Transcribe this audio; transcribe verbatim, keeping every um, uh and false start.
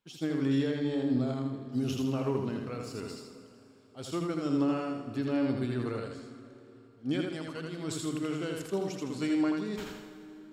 влияние на международные процессы, особенно на динамику Евразии. Нет необходимости утверждать в том, что взаимодействие